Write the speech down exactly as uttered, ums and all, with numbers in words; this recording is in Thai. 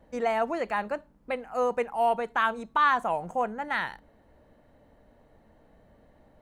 อีแล้วผู้จัดการก็เป็นเออเป็นอไปตามอีป้าสองคนนั่นน่ะ